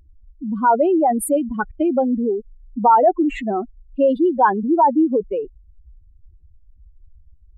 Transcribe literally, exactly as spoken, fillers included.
भावे यांचे धाकटे बंधू बाळकृष्ण हेही गांधीवादी होते.